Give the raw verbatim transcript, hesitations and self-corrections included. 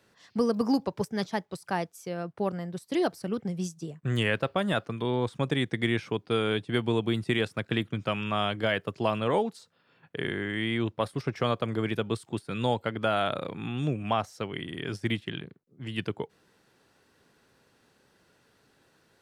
Было бы глупо пус начать пускать, э, порноиндустрию абсолютно везде. Не, это понятно. Но смотри, ты говоришь, вот э, тебе было бы интересно кликнуть там на гайд от Ланы Роудс э, и послушать, что она там говорит об искусстве. Но когда, ну, массовый зритель видит такое,